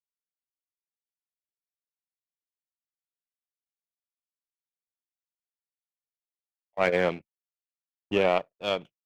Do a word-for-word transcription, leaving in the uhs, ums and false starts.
I am. Yeah. Um,